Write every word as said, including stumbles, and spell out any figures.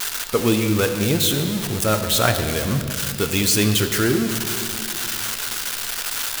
But will you let me assume, without reciting them, that these things are true?